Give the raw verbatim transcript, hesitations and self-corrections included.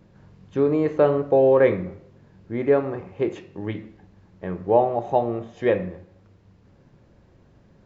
Junie Sng Poh Leng William H Read and Wong Hong Suen